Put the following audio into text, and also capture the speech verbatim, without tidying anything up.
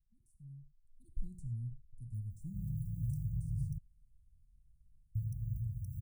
Therefore, it appeared to me that there were two meaningful incidents.